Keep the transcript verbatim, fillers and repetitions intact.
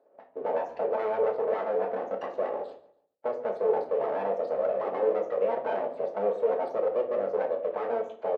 De las que ya hemos hablado en otras ocasiones. Estos investigadores de seguridad deben estudiar para el sistema y los artículos modificados que